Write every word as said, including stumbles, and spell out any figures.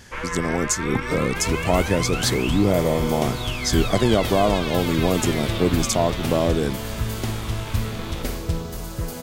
Then I went to the uh, to the podcast episode you had on him on. So I think y'all brought on only ones and like what he was talking about and